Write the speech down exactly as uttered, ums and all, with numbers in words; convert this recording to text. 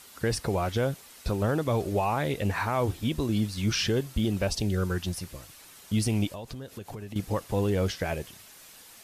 Chris Kawaja, to learn about why and how he believes you should be investing your emergency fund using the ultimate liquidity portfolio strategy.